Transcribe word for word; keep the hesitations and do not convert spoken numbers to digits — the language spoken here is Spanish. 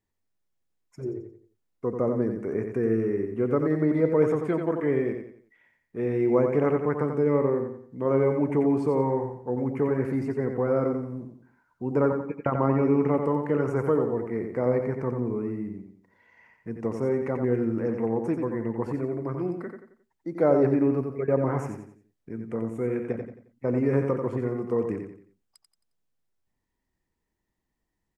Sí, totalmente. Este, yo también me iría por esa opción porque, eh, igual que la respuesta anterior, no le veo mucho uso o mucho beneficio que me pueda dar un, un dragón del tamaño de un ratón que lance fuego, porque cada vez que estornudo. Y entonces, en cambio, el, el robot sí, porque no cocina uno más nunca. Y cada diez minutos tú lo llamas así. Entonces, te, te alivias de estar cocinando todo el tiempo.